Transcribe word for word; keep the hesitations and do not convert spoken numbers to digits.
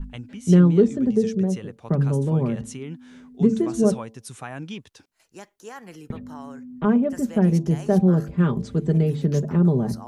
ein bisschen mehr über diese spezielle Podcast-Folge erzählen und was es heute zu feiern gibt. Ja, gerne, lieber Paul. I have decided to settle accounts with the nation of Amalek.